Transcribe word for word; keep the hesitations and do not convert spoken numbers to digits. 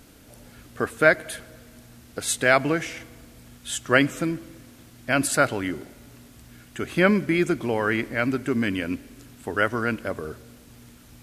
perfect, establish, strengthen, and settle you. To him be the glory and the dominion forever and ever.